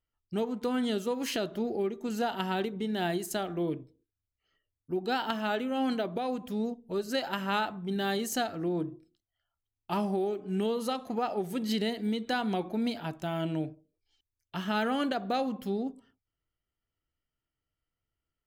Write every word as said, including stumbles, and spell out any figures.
n'obutonyezo bushatu orikuza ahari Binayisa road. Ruga ahari roundabout oze aha Binayisa road, aho noza kuba ovugire mita makumi ataano. Aha roundabout